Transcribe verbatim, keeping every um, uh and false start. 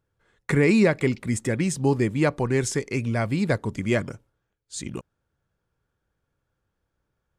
Creía que el cristianismo debía ponerse en la vida cotidiana, sino